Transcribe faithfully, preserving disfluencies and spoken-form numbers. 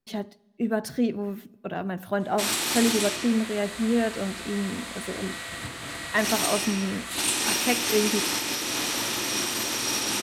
Ich halt übertrieben oder mein Freund auch völlig übertrieben reagiert und ihn also, und einfach aus'm Affekt irgendwie